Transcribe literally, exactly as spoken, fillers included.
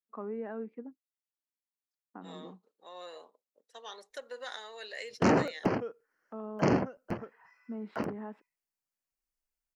قوية أوي كده؟ سبحان الله. آه، آه، طبعًا الطِب بقى هو اللي قايل كده يعني. آه، ماشي هاس